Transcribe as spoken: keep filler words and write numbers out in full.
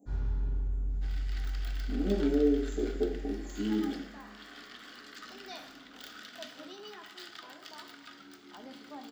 Мне нравится капуцина.